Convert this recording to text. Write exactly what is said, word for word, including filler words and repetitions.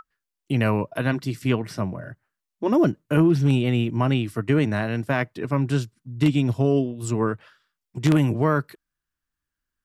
you know, an empty field somewhere. Well, no one owes me any money for doing that. In fact, if I'm just digging holes or doing work,